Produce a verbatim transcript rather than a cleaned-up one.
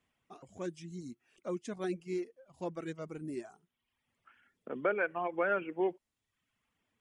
خواجهی ئەو چ ڕەنگی خۆ بەڕێوەبرنیە؟ بەڵێ ناوبایان ji bo